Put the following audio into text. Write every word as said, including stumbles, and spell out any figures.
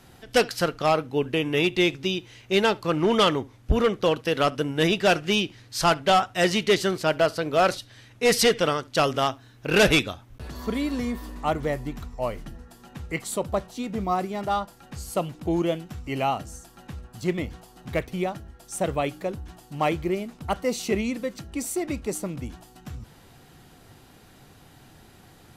तक सरकार गोडे नहीं टेकदी, इन्हां कानूनां नूं पूर्ण तौर ते रद्द नहीं करदी, साडा एजिटेशन साडा संघर्ष इसे तरह चलदा रहेगा। फ्री लीफ आयुर्वैदिक ऑयल एक सौ पच्ची बीमारियां दा संपूर्ण इलाज, जिमें गठिया, सर्वाइकल, माइग्रेन अते शरीर विच किसी भी किस्म दी